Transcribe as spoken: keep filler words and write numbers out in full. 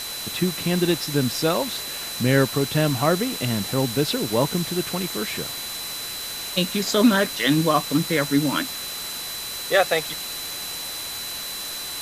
The two candidates themselves, Mayor Pro Tem Harvey and Harold Visser, welcome to the twenty-first Show. Thank you so much, and welcome to everyone. Yeah, thank you.